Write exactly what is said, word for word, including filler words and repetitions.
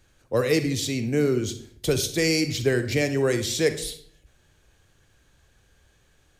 or A B C News to stage their January sixth